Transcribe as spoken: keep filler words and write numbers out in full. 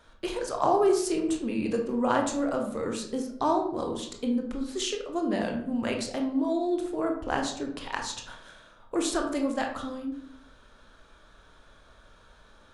It has always seemed to me that the writer of verse is almost in the position of a man who makes a mould for a plaster cast, or something of that kind.